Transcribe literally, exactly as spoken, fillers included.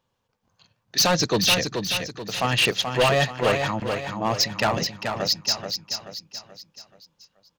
Besides the gunship, Besides the, the fire ships Briar, Greyhound, and Martin Galley are present.